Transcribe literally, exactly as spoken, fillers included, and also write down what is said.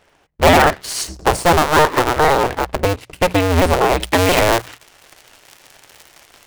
There's the silhouette of a man at the beach kicking his leg in the air.